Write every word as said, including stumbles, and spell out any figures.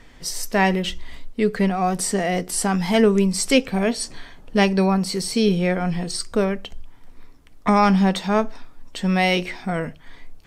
stylish. You can also add some Halloween stickers, like the ones you see here on her skirt or on her top, to make her